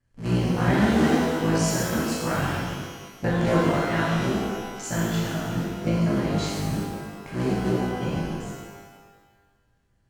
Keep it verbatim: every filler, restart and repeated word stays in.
The environment was circumscribed, but there were apple, sunshine, ventilation, three good things.